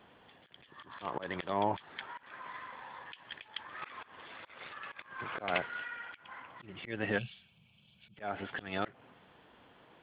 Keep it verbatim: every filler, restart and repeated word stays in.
Not lighting at all. We've got, you can hear the hiss. Gas is coming out.